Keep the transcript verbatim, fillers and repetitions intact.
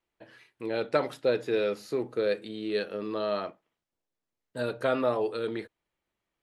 Э, там, кстати, ссылка и на, э, канал, э, Мих